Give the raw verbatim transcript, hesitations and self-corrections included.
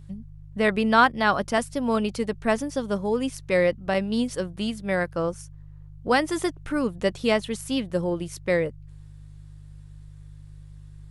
there be not now a testimony to the presence of the Holy Spirit by means of these miracles, whence is it proved that he has received the Holy Spirit?